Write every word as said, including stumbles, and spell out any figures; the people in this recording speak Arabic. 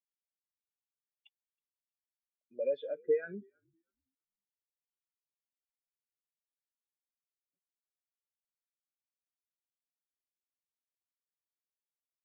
بلاش اكل يعني.